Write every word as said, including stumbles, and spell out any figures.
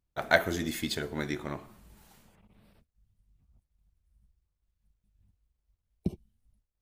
Ah, è così difficile come dicono.